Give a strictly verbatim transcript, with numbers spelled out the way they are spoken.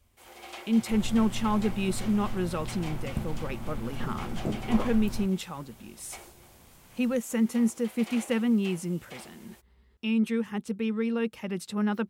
intentional child abuse not resulting in death or great bodily harm, and permitting child abuse. He was sentenced to fifty-seven years in prison. Andrew had to be relocated to another